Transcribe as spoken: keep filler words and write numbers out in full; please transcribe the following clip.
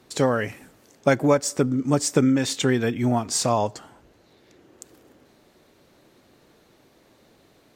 story? Like, what's the what's the mystery that you want solved?